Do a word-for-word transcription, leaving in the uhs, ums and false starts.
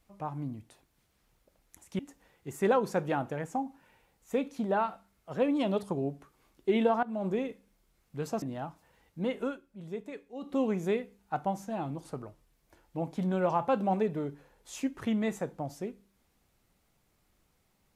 par minute. Ce qui, et c'est là où ça devient intéressant, c'est qu'il a réuni un autre groupe et il leur a demandé de s'asseoir, mais eux, ils étaient autorisés à penser à un ours blanc. Donc il ne leur a pas demandé de supprimer cette pensée,